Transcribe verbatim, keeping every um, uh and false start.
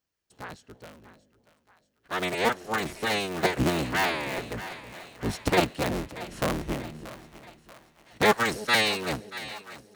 Pastor Tony. I mean, everything that he had was taken from him. Everything